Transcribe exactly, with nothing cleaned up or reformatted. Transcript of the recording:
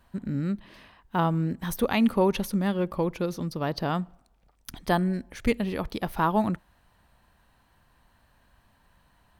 ähm, hast du einen Coach, hast du mehrere Coaches und so weiter, dann spielt natürlich auch die Erfahrung und